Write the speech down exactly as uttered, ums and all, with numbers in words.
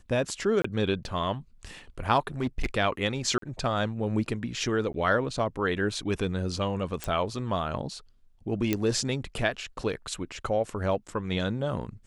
That's true, admitted Tom. But how can we pick out any certain time when we can be sure that wireless operators within a zone of a thousand miles will be listening to catch clicks which call for help from the unknown?